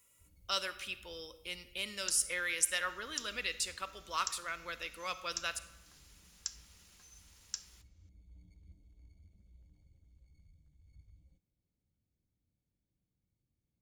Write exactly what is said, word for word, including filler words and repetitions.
other people in, in those areas that are really limited to a couple blocks around where they grow up, whether that's